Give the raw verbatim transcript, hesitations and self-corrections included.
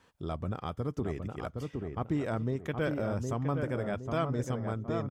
ලබන අතරතුරේදී කියලා. අපි මේකට සම්බන්ධ කරගත්තා මේ සම්බන්ධයෙන්